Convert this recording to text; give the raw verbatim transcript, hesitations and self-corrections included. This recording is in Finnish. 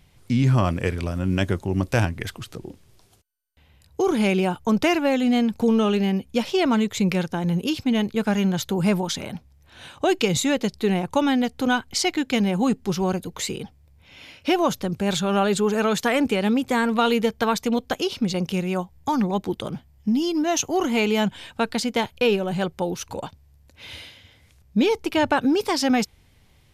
ihan erilainen näkökulma tähän keskusteluun. Urheilija on terveellinen, kunnollinen ja hieman yksinkertainen ihminen, joka rinnastuu hevoseen. Oikein syötettynä ja komennettuna se kykenee huippusuorituksiin. Hevosten persoonallisuuseroista en tiedä mitään valitettavasti, mutta ihmisen kirjo on loputon. Niin myös urheilijan, vaikka sitä ei ole helppo uskoa. Miettikääpä, mitä se meistä